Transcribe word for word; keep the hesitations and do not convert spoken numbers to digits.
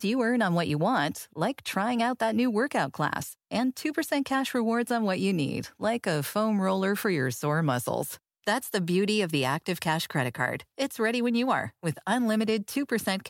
You earn on what you want, like trying out that new workout class, and two percent cash rewards on what you need, like a foam roller for your sore muscles. That's the beauty of the Active Cash credit card. It's ready when you are, with unlimited two percent